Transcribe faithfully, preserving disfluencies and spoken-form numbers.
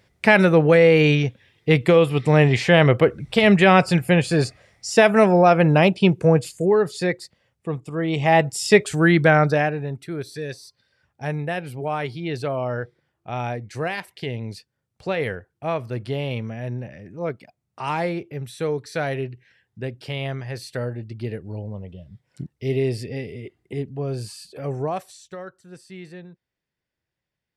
kind of the way it goes with Landry Shamet. But Cam Johnson finishes seven of eleven, nineteen points, four of six from three, had six rebounds, added in two assists, and that is why he is our uh, DraftKings player of the game. And look, I am so excited that Cam has started to get it rolling again. It is it, it was a rough start to the season.